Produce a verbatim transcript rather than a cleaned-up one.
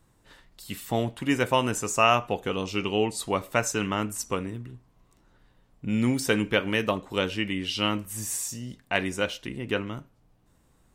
qui font tous les efforts nécessaires pour que leur jeu de rôle soit facilement disponible. Nous, ça nous permet d'encourager les gens d'ici à les acheter également.